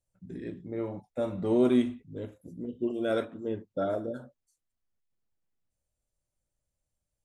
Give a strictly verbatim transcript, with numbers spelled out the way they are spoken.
de- meu tandoori, minha, minha culinária apimentada.